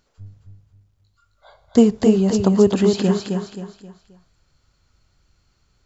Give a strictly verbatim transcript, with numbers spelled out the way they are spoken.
ты ты я с тобой друзья.